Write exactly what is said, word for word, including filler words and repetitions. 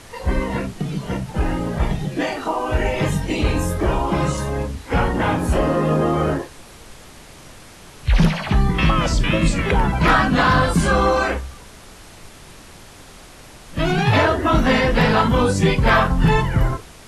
Mejores discos, Canal Sur. Más música, Canal Sur. El poder de la música.